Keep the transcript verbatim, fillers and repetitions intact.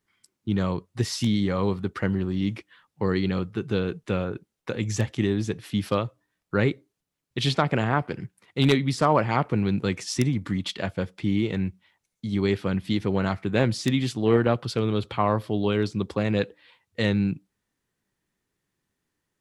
you know, the C E O of the Premier League or, you know, the the the, the executives at FIFA, right? It's just not going to happen. And, you know, we saw what happened when like City breached F F P and UEFA and FIFA went after them. City just lawyered up with some of the most powerful lawyers on the planet, and